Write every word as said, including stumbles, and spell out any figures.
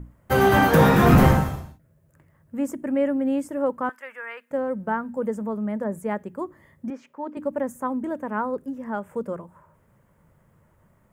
Vice-Primeiro-Ministro e Country Director Banco de Desenvolvimento Asiático discute cooperação bilateral e futuro.